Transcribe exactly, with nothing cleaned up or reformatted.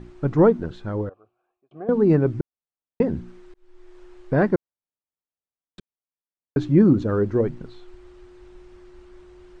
Adroitness, however, is merely an ability to win. Back of us use our adroitness.